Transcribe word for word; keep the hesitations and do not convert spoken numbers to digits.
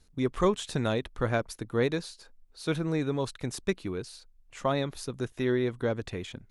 We approach tonight perhaps the greatest, certainly the most conspicuous, triumphs of the theory of gravitation.